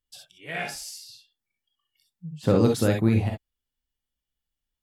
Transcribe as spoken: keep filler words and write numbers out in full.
Yes. So it looks like we have